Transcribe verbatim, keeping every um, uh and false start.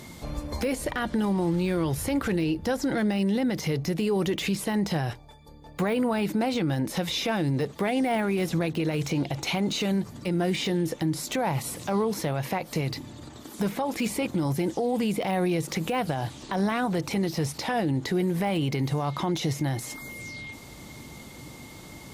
This abnormal neural synchrony doesn't remain limited to the auditory center. Brainwave measurements have shown that brain areas regulating attention, emotions, and stress are also affected. The faulty signals in all these areas together allow the tinnitus tone to invade into our consciousness.